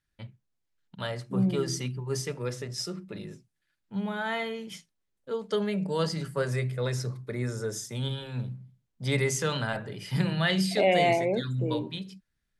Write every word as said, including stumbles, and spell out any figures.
Mas porque eu Hum. sei que você gosta de surpresa. Mas eu também gosto de fazer aquelas surpresas assim, direcionadas. Mas chuta aí, você É, tem eu algum sei. palpite?